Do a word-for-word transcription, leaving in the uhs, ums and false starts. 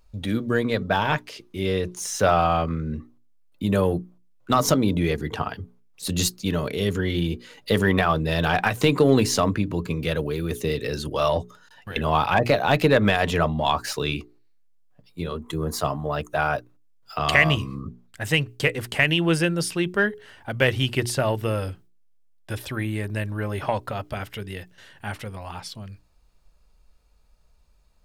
do bring it back, it's, um, you know, not something you do every time. So just, you know, every every now and then. I, I think only some people can get away with it as well. Right. You know, I, I could I could imagine a Moxley, you know, doing something like that. Um, Kenny. I think if Kenny was in the sleeper, I bet he could sell the the three and then really hulk up after the after the last one.